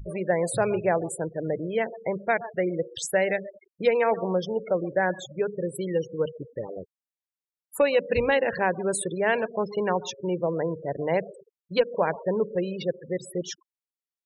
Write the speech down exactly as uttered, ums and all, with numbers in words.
Vida em São Miguel e Santa Maria, em parte da Ilha Terceira e em algumas localidades de outras ilhas do arquipélago. Foi a primeira rádio açoriana com sinal disponível na internet e a quarta no país a poder ser escutada.